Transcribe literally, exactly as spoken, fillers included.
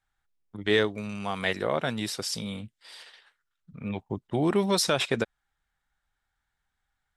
vê alguma melhora nisso assim no futuro? Ou você acha que